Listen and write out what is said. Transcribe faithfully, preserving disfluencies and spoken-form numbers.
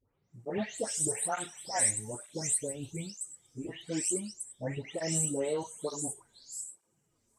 The rest of the hand's time was spent painting, illustrating, and designing layouts for books.